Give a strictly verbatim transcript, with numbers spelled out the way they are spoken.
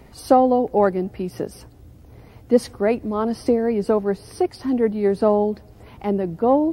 solo organ pieces. This great monastery is over six hundred years old, and the gold